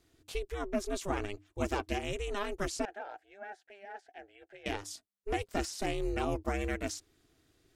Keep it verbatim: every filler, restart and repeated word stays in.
Keep your business running with up to eighty-nine percent off U S P S and U P S. Make the same no-brainer decision.